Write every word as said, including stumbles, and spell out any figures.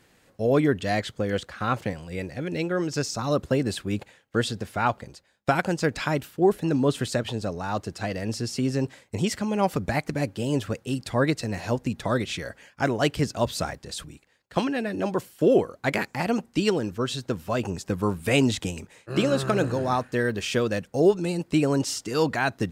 all your Jags players confidently, and Evan Engram is a solid play this week versus the Falcons. Falcons are tied fourth in the most receptions allowed to tight ends this season, and he's coming off of back-to-back games with eight targets and a healthy target share. I like his upside this week. Coming in at number four, I got Adam Thielen versus the Vikings, the revenge game. Thielen's going to go out there to show that old man Thielen still got the